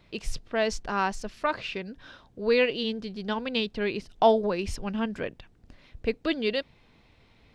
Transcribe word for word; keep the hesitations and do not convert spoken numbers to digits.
expressed as a fraction wherein the denominator is always one hundred. 백분율은